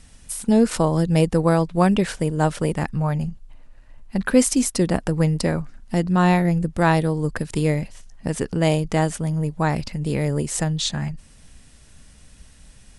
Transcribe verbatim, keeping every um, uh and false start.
Snowfall had made the world wonderfully lovely that morning, and Christie stood at the window, admiring the bridal look of the earth as it lay dazzlingly white in the early sunshine.